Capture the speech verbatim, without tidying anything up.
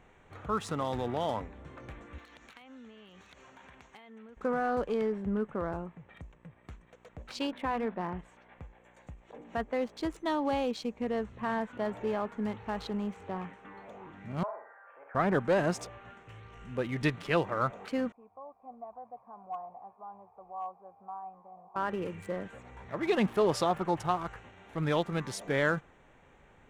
person all along. I'm me. And Mukuro is Mukuro. She tried her best. But there's just no way she could have passed as the ultimate fashionista. Well, she tried her best. But you did kill her. Two people can never become one as long as the walls of mind and body exist. Are we getting philosophical talk from the ultimate despair?